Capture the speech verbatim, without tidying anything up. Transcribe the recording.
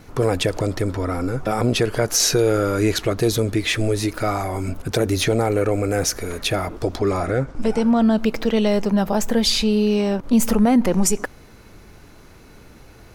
până la cea contemporană. Am încercat să exploatez un pic și muzica tradițională românească, cea populară. Vedem în picturile dumneavoastră și instrumente muzicale.